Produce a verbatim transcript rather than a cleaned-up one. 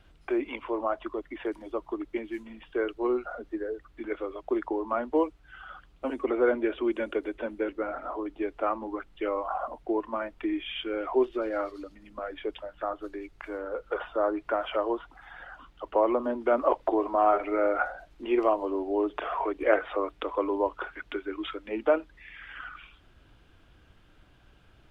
információkat kiszedni az akkori pénzügyminiszterből, illetve az akkori kormányból. Amikor az er em dé es úgy döntött decemberben, hogy támogatja a kormányt és hozzájárul a minimális ötven százalék összeállításához a parlamentben, akkor már nyilvánvaló volt, hogy elszaladtak a lovak kétezer-huszonnégyben.